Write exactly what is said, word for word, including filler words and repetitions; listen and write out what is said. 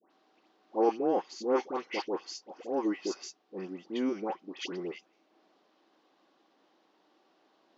Our mosques welcome travelers of all races, and we do not discriminate.